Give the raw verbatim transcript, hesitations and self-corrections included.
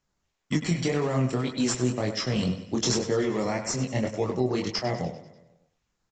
You could get around very easily by train, which is a very relaxing and affordable way to travel.